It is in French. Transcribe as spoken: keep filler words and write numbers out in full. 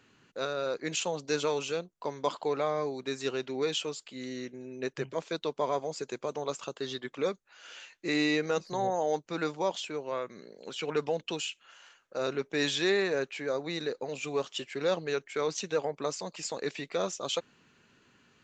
euh, une chance déjà aux jeunes comme Barcola ou Désiré Doué, chose qui n'était Mm. pas faite auparavant, c'était pas dans la stratégie du club. Et C'est vrai. maintenant, on peut le voir sur, euh, sur le banc de touche. Euh, le P S G, euh, tu as oui les onze joueurs titulaires, mais tu as aussi des remplaçants qui sont efficaces. À chaque